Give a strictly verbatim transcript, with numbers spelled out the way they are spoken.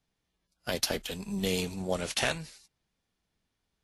I typed in name one of ten.